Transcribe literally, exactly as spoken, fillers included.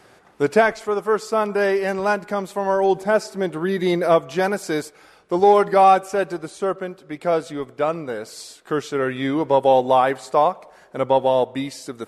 The text for the first Sunday in Lent comes from our Old Testament reading of Genesis. The Lord God said to the serpent, "Because you have done this, cursed are you above all livestock and above all beasts of the